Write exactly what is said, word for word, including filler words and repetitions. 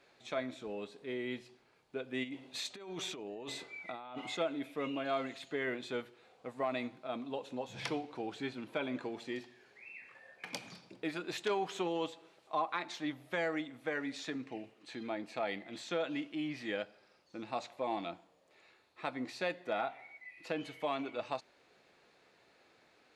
chainsaws is that the still saws, um, certainly from my own experience of, of running um, lots and lots of short courses and felling courses, is that the still saws are actually very, very simple to maintain and certainly easier than Husqvarna. Having said that, I tend to find that the Husqvarna